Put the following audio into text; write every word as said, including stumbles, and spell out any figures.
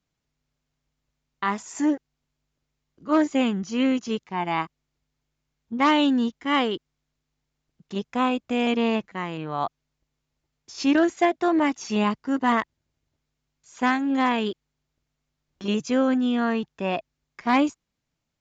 明日午前じゅうじからだいにかい議会定例会を城里町役場さんがい議場において開催